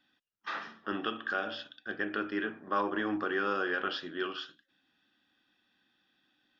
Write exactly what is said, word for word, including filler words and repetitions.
En tot cas, aquest retir va obrir un període de guerres civils.